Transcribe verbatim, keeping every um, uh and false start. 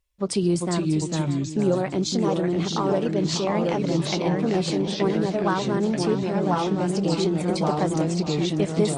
to use them. Mueller and Schneiderman have already been sharing evidence and information with one another while running two parallel investigations into the president. If this